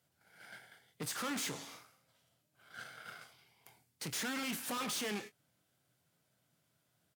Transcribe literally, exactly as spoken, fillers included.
It's crucial. To truly function